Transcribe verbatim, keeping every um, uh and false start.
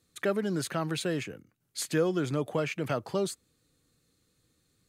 discovered in this conversation. Still, there's no question of how close